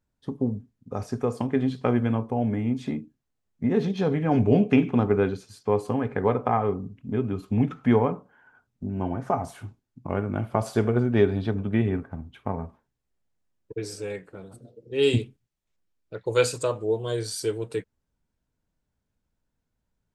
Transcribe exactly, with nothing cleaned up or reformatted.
tipo, a situação que a gente está vivendo atualmente, e a gente já vive há um bom tempo, na verdade, essa situação, é que agora tá, meu Deus, muito pior, não é fácil. Olha, não é fácil ser brasileiro, a gente é muito guerreiro, cara, vou te falar. Pois é, cara. Ei, a conversa tá boa, mas eu vou ter